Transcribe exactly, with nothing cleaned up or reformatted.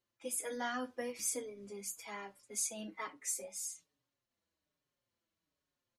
This allowed both cylinders to have the same axis.